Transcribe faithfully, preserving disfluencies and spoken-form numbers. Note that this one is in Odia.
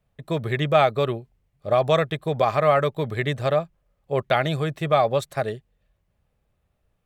କୁ ଭିଡ଼ିବା ଆଗରୁ ରବରଟିକୁ ବାହାର ଆଡ଼କୁ ଭିଡ଼ି ଧର ଓ ଟାଣି ହୋଇଥିବା ଅବସ୍ଥାରେ